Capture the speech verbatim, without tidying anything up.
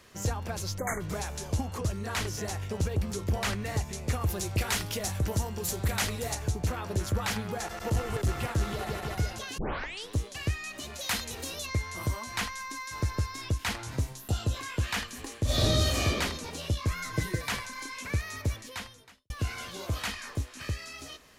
Sound past the starter rap, who couldn't acknowledge that? Don't beg you to pawn that. Confident copycat, but humble, so copy that. With Providence, watch me rap, but hold where it got me at. Uh-huh.